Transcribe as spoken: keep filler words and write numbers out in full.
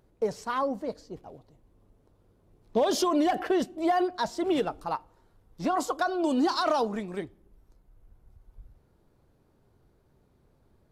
e sau vek si thawte toy su nia Christian asimi la khala yor so kan nun ya arau ring ring